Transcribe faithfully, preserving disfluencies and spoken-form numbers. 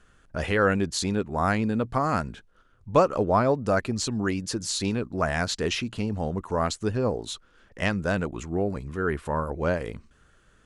A heron had seen it lying in a pond, but a wild duck in some reeds had seen it last as she came home across the hills, and then it was rolling very far away.